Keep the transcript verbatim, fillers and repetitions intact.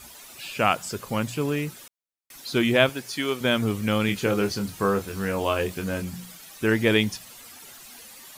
shot sequentially. So you have the two of them who've known each other since birth in real life, and then they're getting